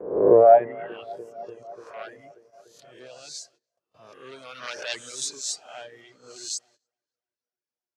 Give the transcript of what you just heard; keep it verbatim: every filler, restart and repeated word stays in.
Right. A L S. Uh, early on in my diagnosis, I noticed